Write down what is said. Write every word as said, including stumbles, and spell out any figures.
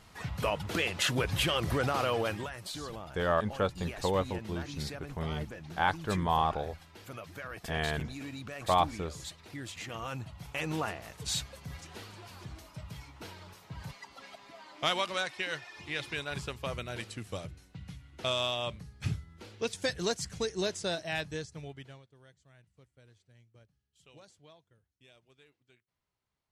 The Bench with John Granato and Lance Zierlein. There are interesting co-evolutions between actor-model and process. Here's John and Lance. All right, welcome back here, E S P N ninety-seven point five and ninety-two point five. Um, let's fi- let's cl- let's uh, add this, then we'll be done with the Rex Ryan foot fetish thing. But so, Wes Welker, yeah, well, they, they